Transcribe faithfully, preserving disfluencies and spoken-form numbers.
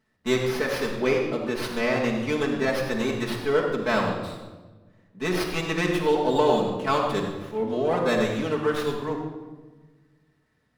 The excessive weight of this man in human destiny disturbed the balance. This individual alone counted for more than a universal group.